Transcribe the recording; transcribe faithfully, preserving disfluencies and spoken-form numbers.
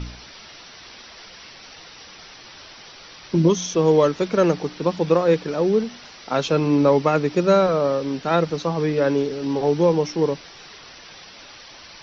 بص، هو الفكرة أنا كنت باخد رأيك الأول عشان لو بعد كده، أنت عارف يا صاحبي يعني الموضوع مشورة.